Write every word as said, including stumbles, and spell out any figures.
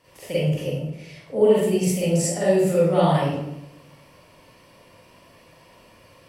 thinking. All of these things override